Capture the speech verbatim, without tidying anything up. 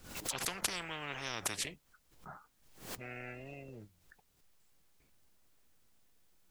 어떤 게임을 해야 되지? 음,